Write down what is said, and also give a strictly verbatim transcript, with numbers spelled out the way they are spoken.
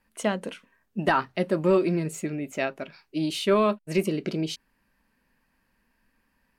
Театр. Да, это был иммерсивный театр. И еще зрители перемещались.